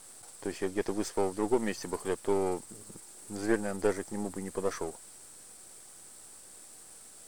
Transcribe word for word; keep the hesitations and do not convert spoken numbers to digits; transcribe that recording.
То есть я где-то высыпал в другом месте бы хлеб, то зверь, наверное, даже к нему бы не подошел.